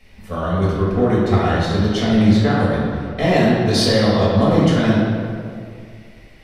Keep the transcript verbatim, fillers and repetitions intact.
firm with reported ties to the Chinese government, and the sale of money transfer